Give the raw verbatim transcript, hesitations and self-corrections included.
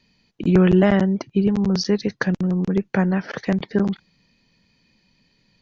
Your Land iri mu zerekanwe muri Pan African Film.